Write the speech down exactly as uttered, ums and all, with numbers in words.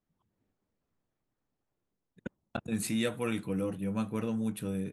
Sencilla por el color. Yo me acuerdo mucho de,